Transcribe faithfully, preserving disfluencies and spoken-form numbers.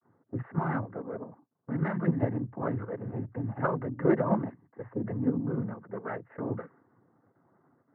He smiled a little, remembering that in boyhood it had been held a good omen to see the new moon over the right shoulder.